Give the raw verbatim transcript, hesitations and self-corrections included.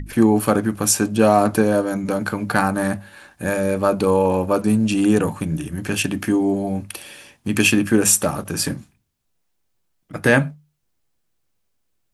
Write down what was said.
più, fare più passeggiate, avendo anche un cane, eh, vado, vado in giro, quindi mi piace di più, mi piace di più l'estate, sì. A te?